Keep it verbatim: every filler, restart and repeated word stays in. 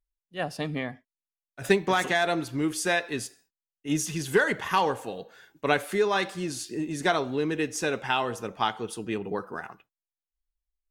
Yeah, same here. I think Black Adam's moveset is he's he's very powerful, but I feel like he's he's got a limited set of powers that Apocalypse will be able to work around.